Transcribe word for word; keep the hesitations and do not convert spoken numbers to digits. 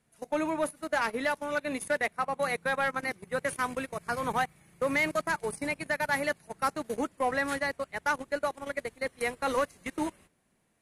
সকলোবোৰ বস্তুতে আহিলে আপোনালোকে নিশ্চয় দেখা পাব একবাৰ মানে ভিডিঅতে চাম বুলি কথাটো নহয় তো মেইন কথা অচিনাকি জায়গাত আহিলে থকাটো বহুত প্ৰবলেম হৈ যায় তো এটা হোটেলটো আপোনালোকে দেখিলে প্ৰিয়ংকা লজ যেটো